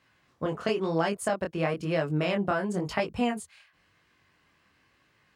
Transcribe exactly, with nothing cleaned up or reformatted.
When Clayton lights up at the idea of man buns and tight pants,